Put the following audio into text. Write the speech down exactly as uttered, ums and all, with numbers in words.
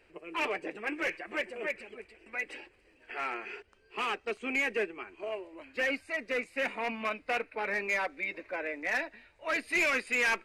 आवा जजमान, बैठ जा बैठ जा बैठ जा बैठ बैठ। हाँ हाँ तो सुनिए जजमान, जैसे जैसे हम मंत्र पढ़ेंगे आप विध करेंगे वैसे वैसे आप